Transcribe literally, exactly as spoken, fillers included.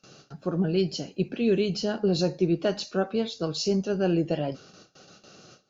Formalitza i prioritza les activitats pròpies del centre de lideratge.